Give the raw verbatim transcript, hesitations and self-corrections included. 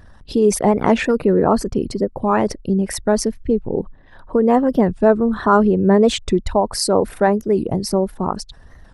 He is an actual curiosity to the quiet, inexpressive people who never can fathom how he managed to talk so frankly and so fast.